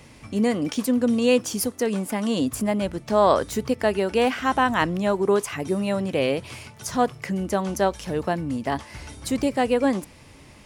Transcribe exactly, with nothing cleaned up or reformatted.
이는 기준금리의 지속적 인상이 지난해부터 주택가격의 하방 압력으로 작용해온 이래 첫 긍정적 결과입니다. 주택가격은